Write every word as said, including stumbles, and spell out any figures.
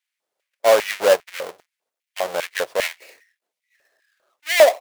Are you ready to go on Medicare for All? Well,